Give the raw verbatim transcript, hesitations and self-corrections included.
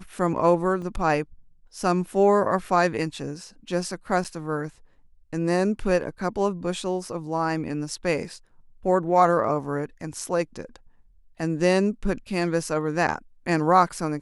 from over the pipe, some four or five inches, just a crust of earth, and then put a couple of bushels of lime in the space, poured water over it, and slaked it, and then put canvas over that, and rocks on the